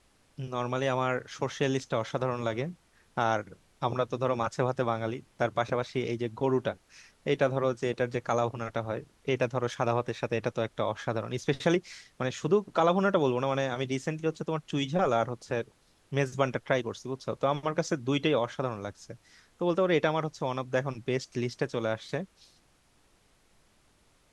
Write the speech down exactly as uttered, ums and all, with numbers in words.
Normally আমার সর্ষে ইলিশটা অসাধারণ লাগে। আর আমরা তো ধরো মাছে ভাতে বাঙালি, তার পাশাপাশি এই যে গরুটা, এটা ধরো যে এটার যে কালা ভুনাটা হয়, এটা ধরো সাদা ভাতের সাথে এটা তো একটা অসাধারণ স্পেশালি। মানে শুধু কালা ভুনাটা বলবো না, মানে আমি রিসেন্টলি হচ্ছে তোমার চুই ঝাল আর হচ্ছে মেজবানটা ট্রাই করছি, বুঝছো? তো আমার কাছে দুইটাই অসাধারণ লাগছে। তো বলতে পারো এটা আমার হচ্ছে ওয়ান অফ দ্য এখন বেস্ট লিস্টে চলে আসছে।